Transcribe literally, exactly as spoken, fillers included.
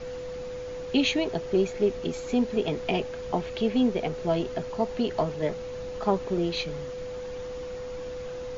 Issuing a payslip is simply an act of giving the employee a copy of the calculation.